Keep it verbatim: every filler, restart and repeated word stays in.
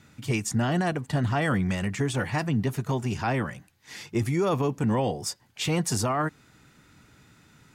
indicates nine out of ten hiring managers are having difficulty hiring. If you have open roles, chances are